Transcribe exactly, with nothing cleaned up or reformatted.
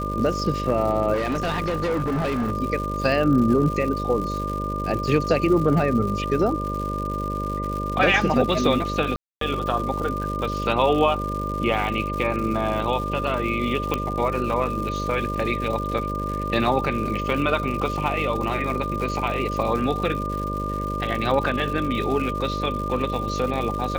بس ف يعني مثلا حاجه زي اوبنهايمر دي كانت فاهم لون تالت خالص. انت شفت اكيد اوبنهايمر مش كده؟ اه يا عم، هو بص هو نفس الستايل بتاع المخرج، بس هو يعني كان هو ابتدى يدخل في حوار اللي هو الستايل التاريخي اكتر، لان هو كان مش فيلم ده كان قصه حقيقيه، اوبنهايمر ده كان قصه حقيقيه، فهو المخرج يعني هو كان لازم يقول القصه بكل تفاصيلها اللي حصلت